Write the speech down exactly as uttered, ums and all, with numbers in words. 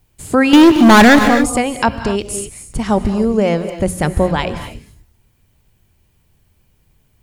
Free modern homesteading updates to help you live the simple life.